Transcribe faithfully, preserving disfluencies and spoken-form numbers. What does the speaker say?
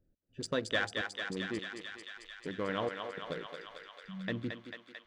Just like gas, gas, gas, gas, gas, gas, they're going all over the place. And be